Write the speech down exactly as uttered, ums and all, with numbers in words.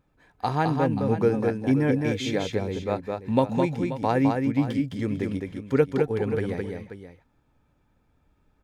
ꯑꯍꯥꯟꯕ ꯃꯨꯘꯜꯅ ꯏꯅꯔ ꯑꯦꯁꯤꯌꯥꯗ ꯂꯩꯕ ꯃꯈꯣꯏꯒꯤ ꯄꯥꯔꯤ ꯄꯨꯔꯤꯒꯤ ꯌꯨꯝꯗꯒꯤ ꯄꯨꯔꯛꯄ ꯑꯣꯏꯔꯝꯕ ꯌꯥꯏ꯫